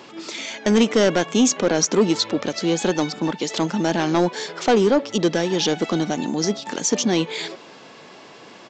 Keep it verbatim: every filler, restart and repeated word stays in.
Enrique Batiz po raz drugi współpracuje z Radomską Orkiestrą Kameralną. Chwali rok i dodaje, że wykonywanie muzyki klasycznej